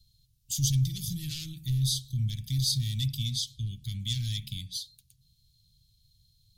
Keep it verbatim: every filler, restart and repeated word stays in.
Su sentido general es convertirse en X o cambiar a X.